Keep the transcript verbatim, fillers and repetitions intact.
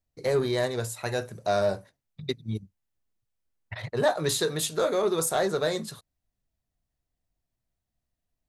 قوي يعني، بس حاجه تبقى جميل. لا، مش مش الدرجه برضه، بس عايز ابين شخص.